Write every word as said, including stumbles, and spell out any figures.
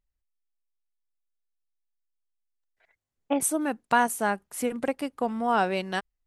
Eso me pasa siempre que como avena.